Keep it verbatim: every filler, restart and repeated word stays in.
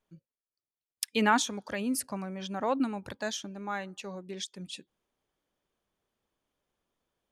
і нашому українському, і міжнародному, про те, що немає нічого більш тимчасового